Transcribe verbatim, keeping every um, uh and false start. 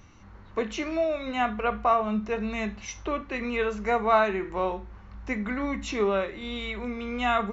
Почему у меня пропал интернет? Что ты не разговаривал? Ты глючила и у меня